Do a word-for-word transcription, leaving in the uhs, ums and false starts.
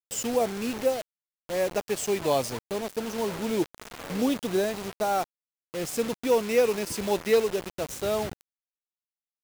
sua amiga é, da pessoa idosa. Então nós temos um orgulho muito grande de estar é, sendo pioneiro nesse modelo de habitação,